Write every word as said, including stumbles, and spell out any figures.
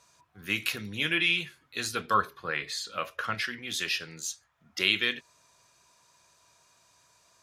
The community is the birthplace of country musicians David